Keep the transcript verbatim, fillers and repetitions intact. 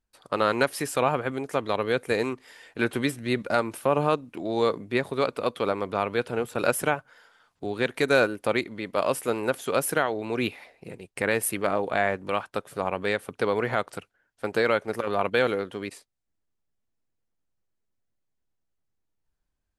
انا عن نفسي الصراحه بحب نطلع بالعربيات، لان الاتوبيس بيبقى مفرهد وبياخد وقت اطول، اما بالعربيات هنوصل اسرع. وغير كده الطريق بيبقى اصلا نفسه اسرع ومريح، يعني الكراسي بقى وقاعد براحتك في العربيه فبتبقى مريحه اكتر. فانت ايه رايك، نطلع بالعربيه ولا الاتوبيس؟